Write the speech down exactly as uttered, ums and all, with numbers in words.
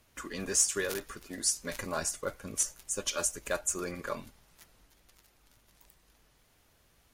to industrially produced mechanized weapons such as the Gatling gun.